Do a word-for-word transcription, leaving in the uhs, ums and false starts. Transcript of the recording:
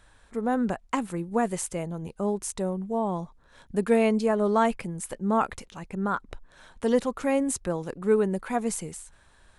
Remember every weather stain on the old stone wall, the grey and yellow lichens that marked it like a map, the little crane spill that grew in the crevices.